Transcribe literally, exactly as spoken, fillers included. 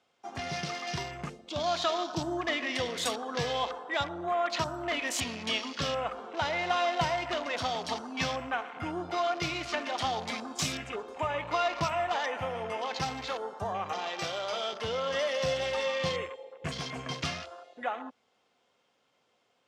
左手鼓那个右手锣，让我唱那个新年歌。来来来，各位好朋友呐，如果你想要好运气，就快快快来和我唱首快乐歌哎，让